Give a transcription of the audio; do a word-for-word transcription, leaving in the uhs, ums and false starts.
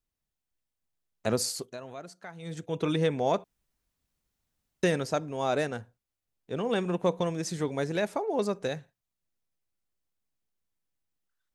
Era, só- eram vários carrinhos de controle remoto, tendo, sabe, numa arena. Eu não lembro qual é o nome desse jogo, mas ele é famoso até.